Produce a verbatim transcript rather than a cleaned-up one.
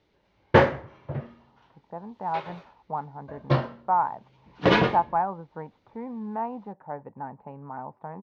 seven thousand one hundred five. New South Wales has reached two major COVID nineteen milestones